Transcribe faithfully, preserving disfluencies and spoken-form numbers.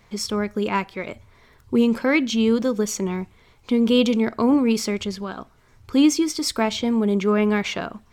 historically accurate. We encourage you, the listener, to engage in your own research as well. Please use discretion when enjoying our show.